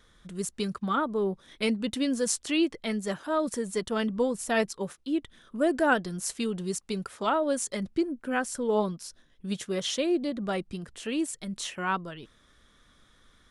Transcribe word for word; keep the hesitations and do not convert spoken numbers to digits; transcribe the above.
with pink marble, and between the street and the houses that lined both sides of it were gardens filled with pink flowers and pink grass lawns, which were shaded by pink trees and shrubbery.